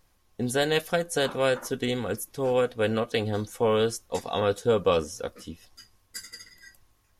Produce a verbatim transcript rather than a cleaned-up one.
In seiner Freizeit war er zudem als Torwart bei Nottingham Forest auf Amateurbasis aktiv.